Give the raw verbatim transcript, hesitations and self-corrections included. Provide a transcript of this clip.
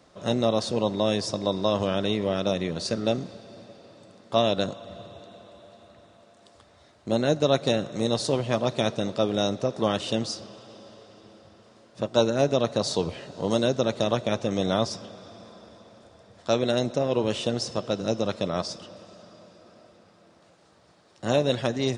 أن رسول الله صلى الله عليه وعلى آله وسلم قال: من أدرك من الصبح ركعة قبل أن تطلع الشمس فقد أدرك الصبح، ومن أدرك ركعة من العصر قبل أن تغرب الشمس فقد أدرك العصر. هذا الحديث